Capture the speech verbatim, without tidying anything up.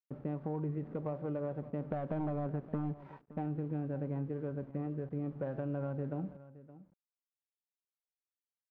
सकते हैं, four digit का पासवर्ड लगा सकते हैं, पैटर्न लगा सकते हैं, कैंसिल करना चाहते हैं कैंसिल कर सकते हैं। जैसे कि मैं पैटर्न लगा देता हूँ